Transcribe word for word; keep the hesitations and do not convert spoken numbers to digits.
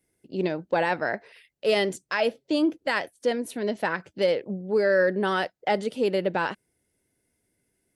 you know, whatever. And I think that stems from the fact that we're not educated about